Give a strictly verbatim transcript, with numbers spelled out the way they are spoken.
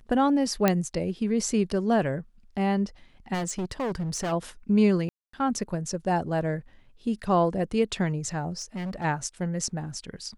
But on this Wednesday he received a letter, and, as he told himself, merely in consequence of that letter, he called at the attorney's house and asked for Miss Masters.